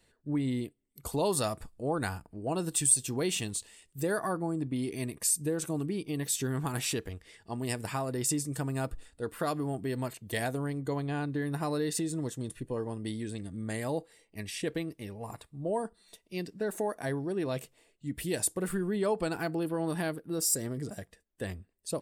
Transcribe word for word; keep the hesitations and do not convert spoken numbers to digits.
we close up or not, one of the two situations, there are going to be an ex- there's going to be an extreme amount of shipping. Um, we have the holiday season coming up. There probably won't be much gathering going on during the holiday season, which means people are going to be using mail and shipping a lot more. And therefore, I really like U P S. But if we reopen, I believe we're going to have the same exact thing. So